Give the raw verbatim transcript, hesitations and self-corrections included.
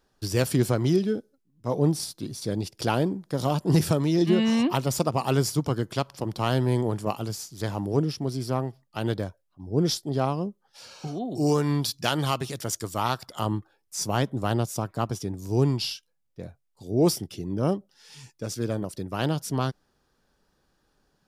sehr viel Familie bei uns. Die ist ja nicht klein geraten, die Familie. Mhm. Das hat aber alles super geklappt vom Timing und war alles sehr harmonisch, muss ich sagen. Eine der harmonischsten Jahre. Oh. Und dann habe ich etwas gewagt. Am zweiten Weihnachtstag gab es den Wunsch der großen Kinder, dass wir dann auf den Weihnachtsmarkt